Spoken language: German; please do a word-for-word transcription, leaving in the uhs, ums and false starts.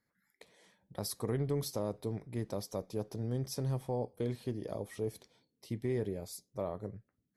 Das Gründungsdatum geht aus datierten Münzen hervor, welche die Aufschrift „Tiberias“ tragen.